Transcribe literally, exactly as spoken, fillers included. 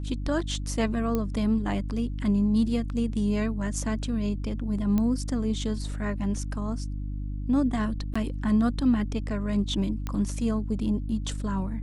She touched several of them lightly, and immediately the air was saturated with a most delicious fragrance caused, no doubt, by an automatic arrangement concealed within each flower.